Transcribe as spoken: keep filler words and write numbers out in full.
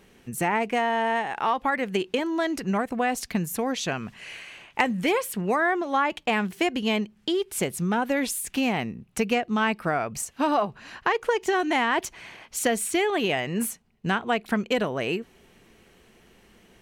Gonzaga, all part of the Inland Northwest Consortium. And this worm-like amphibian eats its mother's skin to get microbes. Oh, I clicked on that. Caecilians, not like from Italy.